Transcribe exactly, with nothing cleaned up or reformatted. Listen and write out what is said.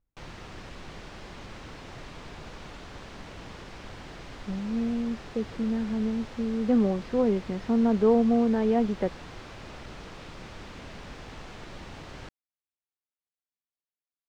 えー、素敵な話。でも、すごいですね。そんな獰猛なヤギたち。